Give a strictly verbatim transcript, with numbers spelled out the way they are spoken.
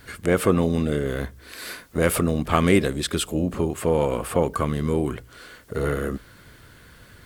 hvad for nogle, øh, hvad for nogle parametre, vi skal skrue på for, for at komme i mål. Øh,